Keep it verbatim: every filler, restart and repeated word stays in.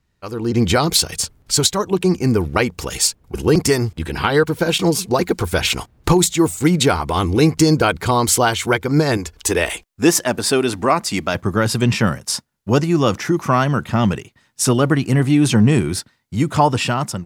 other leading job sites. So start looking in the right place. With LinkedIn, you can hire professionals like a professional. Post your free job on linkedin dot com slash recommend today. This episode is brought to you by Progressive Insurance. Whether you love true crime or comedy, celebrity interviews or news, you call the shots on